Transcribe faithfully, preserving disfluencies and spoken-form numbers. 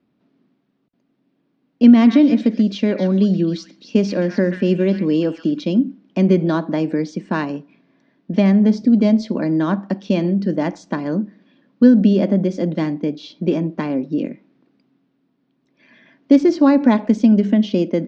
Imagine if a teacher only used his or her favorite way of teaching and did not diversify. Then the students who are not akin to that style will be at a disadvantage the entire year. This is why practicing differentiated